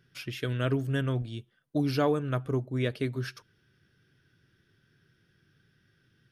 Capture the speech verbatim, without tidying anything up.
Podniósłszy się na równe nogi, ujrzałem na progu jakiegoś człowieka.